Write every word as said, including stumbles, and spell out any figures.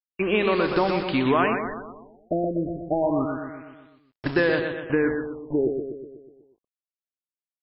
in on a donkey, right? And um, the the, the